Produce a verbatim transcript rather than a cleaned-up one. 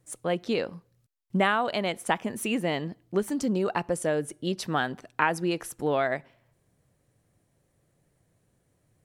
like you. Now in its second season, listen to new episodes each month as we explore